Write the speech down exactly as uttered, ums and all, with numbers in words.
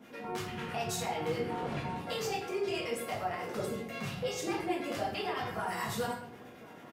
Egy sellő és egy tündér összebarátkozik, és megmentik a világ varázslat.